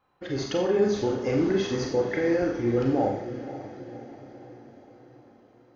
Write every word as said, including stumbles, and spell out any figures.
Historians would embellish this portrayal even more.